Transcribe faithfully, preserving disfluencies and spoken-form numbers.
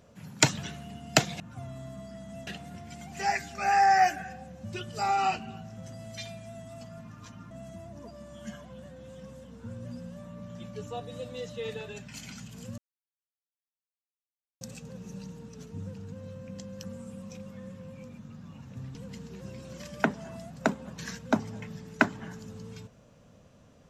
Desmond! Thức lên! Bir kısabilir miyiz şeyleri?